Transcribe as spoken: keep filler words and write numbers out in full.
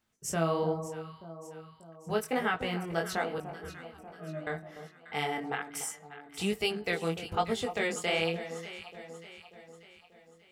So, what's going to happen? Let's start with and Max. Do you think they're going to publish it Thursday?